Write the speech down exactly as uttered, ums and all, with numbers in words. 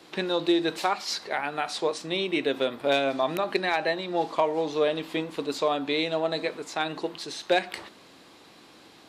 hoping they'll do the task, and that's what's needed of them. Um, I'm not going to add any more corals or anything for the time being. I want to get the tank up to spec.